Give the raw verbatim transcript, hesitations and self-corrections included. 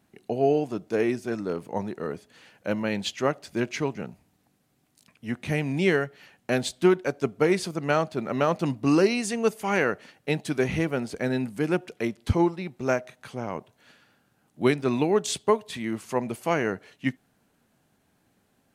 all the days they live on the earth, and may instruct their children. You came near and stood at the base of the mountain, a mountain blazing with fire into the heavens and enveloped a totally black cloud. When the Lord spoke to you from the fire, you